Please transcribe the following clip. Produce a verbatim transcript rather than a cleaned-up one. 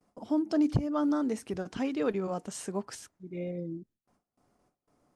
本当に定番なんですけど、タイ料理は私すごく好きで、